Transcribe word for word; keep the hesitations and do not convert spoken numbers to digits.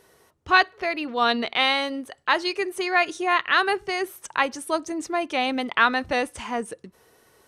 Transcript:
Part thirty-one, and as you can see right here, Amethyst, I just logged into my game and Amethyst has